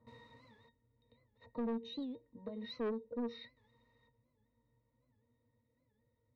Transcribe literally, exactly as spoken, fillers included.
Включи большой куш.